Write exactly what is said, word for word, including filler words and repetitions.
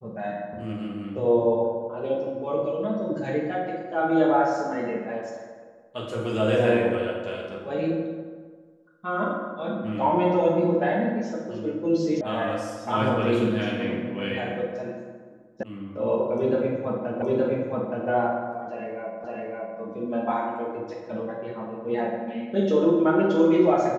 होता है। हुँ, हुँ, हुँ। तो अगर तुम गौर करो ना तो घड़ी का टिक का भी आवाज़ सुनाई देता है उस टाइम पे। अच्छा, कुछ ज़्यादा ही साइलेंट हो तो जाता है तब। वही हाँ, और गाँव हुँ, में तो और भी होता है ना कि सब कुछ हुँ। बिल्कुल शिष्ट है, हाँ, स शाम नॉइज़ होते ही पॉल्यूशन है नहीं, मतलब वही। घर को चल हुँ, तो कभी-कभी होता कभी-कभी होता का आ जाएगा जाएगा तो फिर मैं बाहर निकल के चेक करूँगा कि हाँ भाई कोई है तो नहीं। कोई चोर मान लो चोर भी तो आ सक